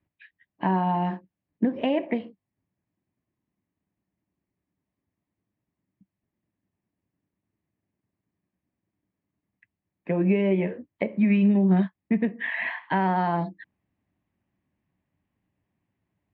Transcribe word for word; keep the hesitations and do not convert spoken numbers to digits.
À, nước ép đi. Trời ghê vậy, ép duyên luôn hả? À